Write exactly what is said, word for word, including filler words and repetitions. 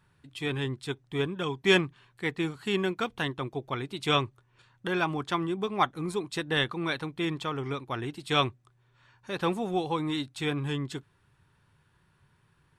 truyền hình trực tuyến đầu tiên kể từ khi nâng cấp thành Tổng cục Quản lý Thị trường. Đây là một trong những bước ngoặt ứng dụng triệt để công nghệ thông tin cho lực lượng quản lý thị trường. Hệ thống phục vụ hội nghị truyền hình trực